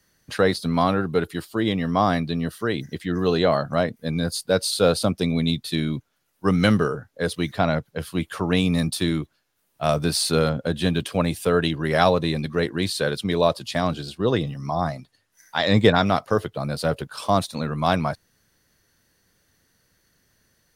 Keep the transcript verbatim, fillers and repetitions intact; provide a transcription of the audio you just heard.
traced and monitored. But if you're free in your mind, then you're free, if you really are, right? And that's that's uh, something we need to remember as we kind of, if we careen into uh, this uh, Agenda twenty thirty reality and the Great Reset. It's going to be lots of challenges. It's really in your mind. I, and again, I'm not perfect on this. I have to constantly remind myself.